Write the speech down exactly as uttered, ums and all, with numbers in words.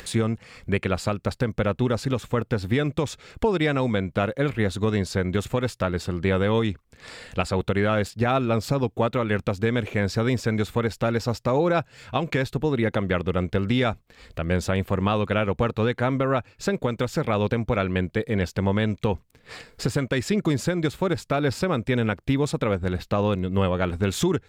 de que las altas temperaturas y los fuertes vientos podrían aumentar el riesgo de incendios forestales el día de hoy. Las autoridades ya han lanzado cuatro alertas de emergencia de incendios forestales hasta ahora, aunque esto podría cambiar durante el día. También se ha informado que el aeropuerto de Canberra se encuentra cerrado temporalmente en este momento. sesenta y cinco incendios forestales se mantienen activos a través del estado de Nueva Gales del Sur,